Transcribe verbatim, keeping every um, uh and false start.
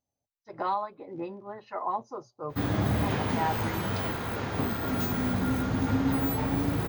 Tagalog and English are also spoken at formal gatherings and churches.